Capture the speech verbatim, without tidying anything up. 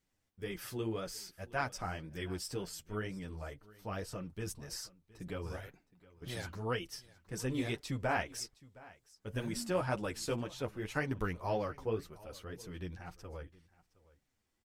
they flew us, at that time, they would still spring and like fly us on business to go there, right. which yeah. is great. Because then you yeah. get two bags. But then we still had like so much stuff. We were trying to bring all our clothes with us, right? So we didn't have to like